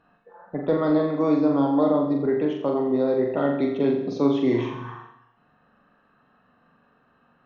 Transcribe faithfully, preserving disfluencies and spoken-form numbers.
Doctor Menengo is a member of the British Columbia Retired Teachers Association.